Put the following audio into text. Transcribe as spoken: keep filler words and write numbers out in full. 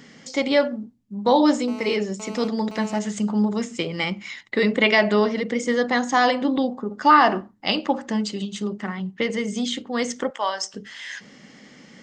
teria boas empresas se todo mundo pensasse assim como você, né? Porque o empregador, ele precisa pensar além do lucro. Claro, é importante a gente lucrar. A empresa existe com esse propósito.